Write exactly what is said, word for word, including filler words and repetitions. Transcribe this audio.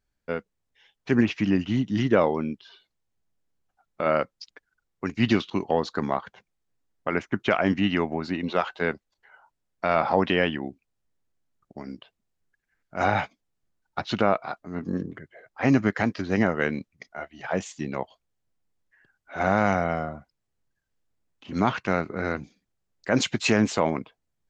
äh, ziemlich viele Lie- Lieder und, äh, und Videos drü- rausgemacht. Weil es gibt ja ein Video, wo sie ihm sagte, äh, How dare you? Und äh, hast du da äh, eine bekannte Sängerin, äh, wie heißt die noch? Ah, die macht da äh, ganz speziellen Sound.